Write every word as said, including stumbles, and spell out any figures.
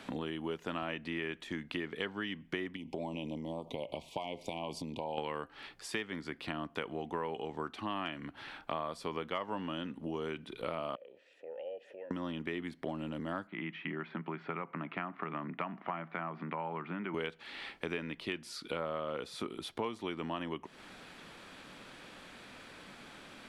with an idea to give every baby born in America a five thousand dollars savings account that will grow over time. Uh, so the government would, uh, for all four million babies born in America each year, simply set up an account for them, dump five thousand dollars into it, and then the kids, uh, so supposedly the money would